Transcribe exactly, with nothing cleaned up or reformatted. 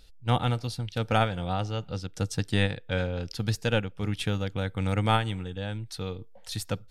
No a na to jsem chtěl právě navázat a zeptat se tě, co bys teda doporučil takhle jako normálním lidem, co tři sta